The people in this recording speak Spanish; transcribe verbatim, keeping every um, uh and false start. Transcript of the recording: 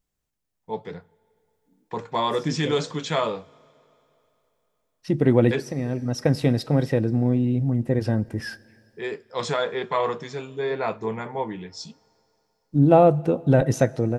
ópera. Porque Pavarotti sí lo he Sí. escuchado. Sí, pero igual ellos Eh, tenían algunas canciones comerciales muy, muy interesantes. eh, o sea, eh, Pavarotti es el de la Donna Mobile, ¿sí? La, do- la, exacto,